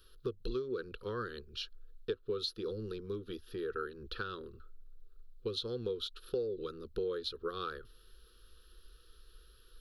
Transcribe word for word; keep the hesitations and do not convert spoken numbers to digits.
The blue and orange, it was the only movie theater in town, was almost full when the boys arrived.